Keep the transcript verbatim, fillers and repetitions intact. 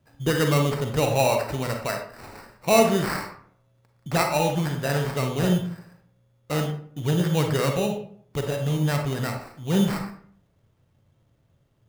Bigger moments can feel hard to win a fight. Hard is got all these advantages on win, and win is more durable, but that may not be enough. Win